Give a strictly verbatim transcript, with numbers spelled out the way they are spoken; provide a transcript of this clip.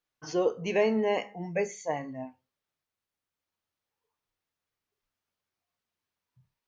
Il romanzo divenne un best seller.